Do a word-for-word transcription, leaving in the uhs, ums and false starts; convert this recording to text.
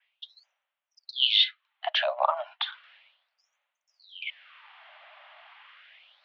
that you want.